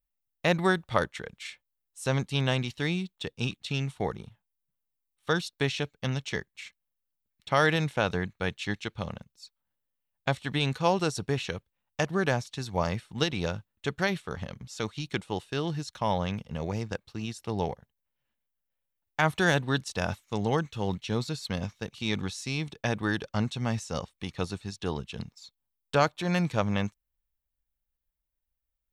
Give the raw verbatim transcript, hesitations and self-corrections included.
Edward Partridge, seventeen ninety-three to eighteen forty. First bishop in the church. Tarred and feathered by church opponents. After being called as a bishop, Edward asked his wife, Lydia, to pray for him so he could fulfill his calling in a way that pleased the Lord. After Edward's death, the Lord told Joseph Smith that he had received Edward unto myself because of his diligence. Doctrine and Covenants